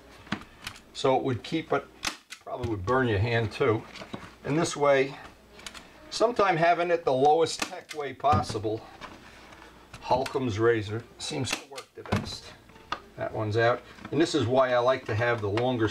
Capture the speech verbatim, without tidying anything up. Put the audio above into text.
so it would keep it, probably would burn your hand too. And this way, sometime having it the lowest tech way possible, Holcomb's razor seems to work the best. That one's out. And this is why I like to have the longer